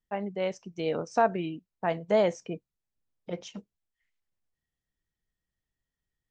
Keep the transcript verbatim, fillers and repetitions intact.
Tiny Desk dela, sabe? Tiny Desk? É tipo,